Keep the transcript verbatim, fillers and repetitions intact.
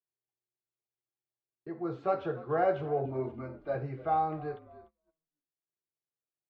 It was such a gradual movement that he found it